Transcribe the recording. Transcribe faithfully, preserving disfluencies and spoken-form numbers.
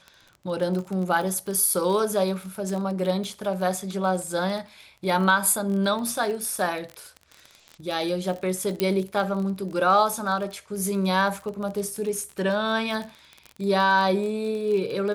morando com várias pessoas. Aí eu fui fazer uma grande travessa de lasanha e a massa não saiu certo. E aí eu já percebi ali que estava muito grossa, na hora de cozinhar ficou com uma textura estranha. E aí eu